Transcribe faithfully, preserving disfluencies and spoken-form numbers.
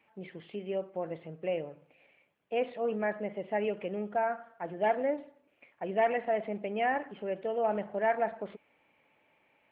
ni subsidio por desempleo. Es hoy más necesario que nunca ayudarles, ayudarles a desempeñar y sobre todo a mejorar las posibilidades